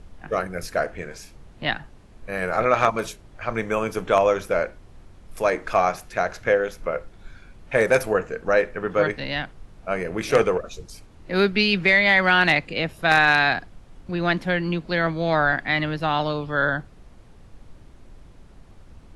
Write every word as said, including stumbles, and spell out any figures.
drawing that sky penis. Yeah. And I don't know how much, how many millions of dollars that flight cost taxpayers, but hey, that's worth it, right, everybody? Worth it, yeah. Oh yeah, we showed yeah. the Russians. It would be very ironic if uh, we went to a nuclear war and it was all over